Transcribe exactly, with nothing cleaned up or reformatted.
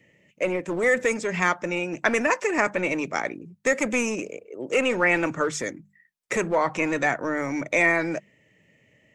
and if the weird things are happening, I mean, that could happen to anybody. There could be any random person could walk into that room. And